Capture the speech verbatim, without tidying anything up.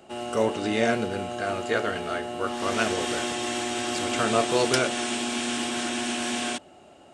go to the end, and then down at the other end I worked on that a little bit. So turn it up a little bit.